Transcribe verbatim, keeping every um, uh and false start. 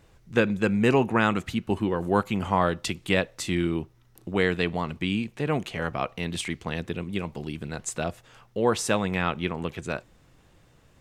the the middle ground of people who are working hard to get to where they want to be. They don't care about industry plant. They don't, you don't believe in that stuff, or selling out. You don't look at that.